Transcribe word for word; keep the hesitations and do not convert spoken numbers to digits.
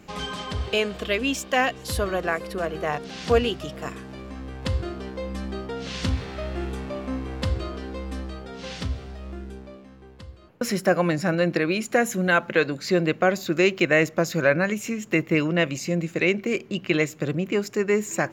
Entrevista sobre la actualidad política. Se está comenzando Entrevistas, una producción de Pars Today que da espacio al análisis desde una visión diferente y que les permite a ustedes sacar